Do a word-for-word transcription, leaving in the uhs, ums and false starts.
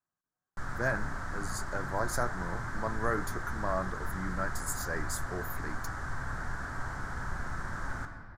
Then, as a Vice Admiral, Munro took command of the United States Fourth Fleet.